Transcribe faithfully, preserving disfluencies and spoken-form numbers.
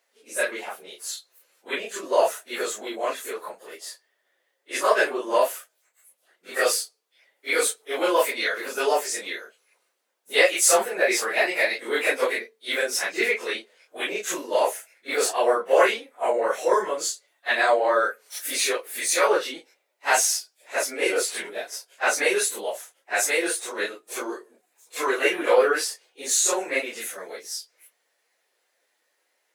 is that we have needs. We need to love because we want to feel complete. It's not that we love because because we love in here, because the love is in here. Yeah, it's something that is organic, and we can talk it even scientifically. We need to love because our body, our hormones, and our physio- physiology has has made us to do that, has made us to love, has made us to, re- to, re- to relate with others in so many different ways.